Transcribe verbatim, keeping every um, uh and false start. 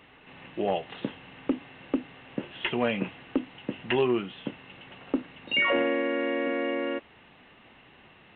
waltz, swing, blues.